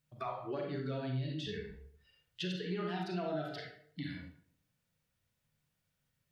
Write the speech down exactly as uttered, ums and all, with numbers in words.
about what you're going into. Just that you don't have to know enough to, you know,